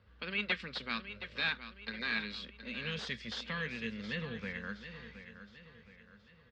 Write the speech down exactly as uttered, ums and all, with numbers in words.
But the main difference about that and that is, you notice if you started in the middle there,